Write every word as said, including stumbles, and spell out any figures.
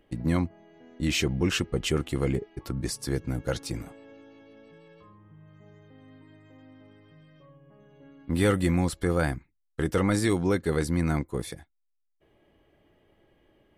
и днем еще больше подчеркивали эту бесцветную картину. «Георгий, мы успеваем. Притормози у Блэка, возьми нам кофе».